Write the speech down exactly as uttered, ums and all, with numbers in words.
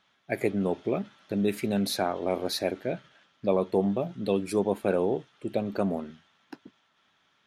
Aquest noble també finançà la recerca de la tomba del jove faraó Tutankamon.